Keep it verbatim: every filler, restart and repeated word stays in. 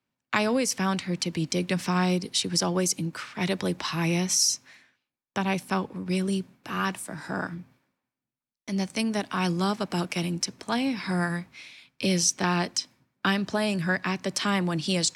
I always found her to be dignified. She was always incredibly pious, but I felt really bad for her. And the thing that I love about getting to play her is that I'm playing her at the time when he is